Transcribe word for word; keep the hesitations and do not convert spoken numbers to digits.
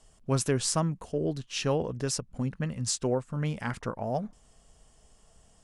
Was there some cold chill of disappointment in store for me after all?